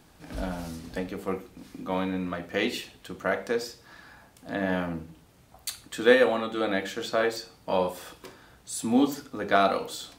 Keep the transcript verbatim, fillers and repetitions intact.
Um, thank you for going in my page to practice. Um, today I want to do an exercise of smooth legatos.